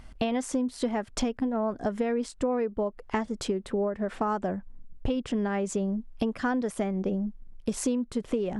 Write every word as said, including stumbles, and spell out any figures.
Anna seems to have taken on a very storybook attitude toward her father, patronizing and condescending, it seemed to Thea.